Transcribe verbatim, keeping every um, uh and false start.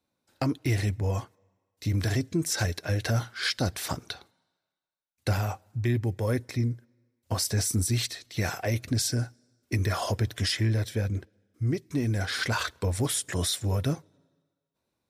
am Erebor, die im dritten Zeitalter stattfand. Da Bilbo Beutlin, aus dessen Sicht die Ereignisse in der Hobbit geschildert werden, mitten in der Schlacht bewusstlos wurde,